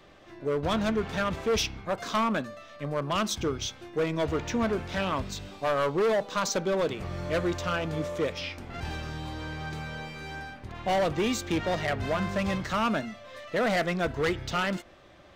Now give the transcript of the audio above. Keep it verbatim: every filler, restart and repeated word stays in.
where one hundred pound fish are common and where monsters weighing over two hundred pounds are a real possibility every time you fish. All of these people have one thing in common. They're having a great time